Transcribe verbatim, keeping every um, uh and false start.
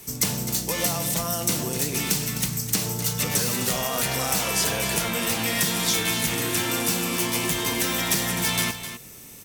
Well, I'll find a way for them dark clouds that are coming into view.